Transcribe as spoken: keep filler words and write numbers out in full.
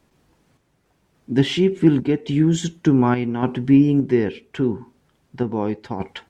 The sheep will get used to my not being there, too, the boy thought.